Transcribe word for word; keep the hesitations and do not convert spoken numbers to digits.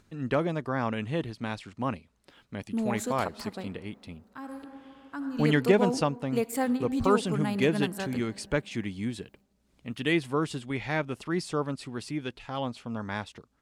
and dug in the ground and hid his master's money. Matthew twenty-five, sixteen to eighteen. When you're given something, the person who gives it to you expects you to use it. In today's verses, we have the three servants who received the talents from their master.